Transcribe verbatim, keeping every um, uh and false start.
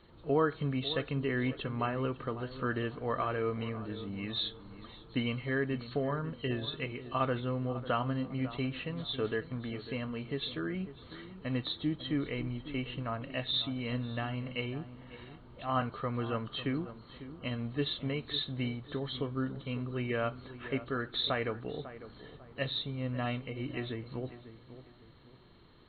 or it can be secondary to myeloproliferative or autoimmune disease. The inherited form is a autosomal dominant mutation, so there can be a family history, and it's due to a mutation on S C N nine A on chromosome two, and this makes the dorsal root ganglia hyperexcitable. S C N nine A is a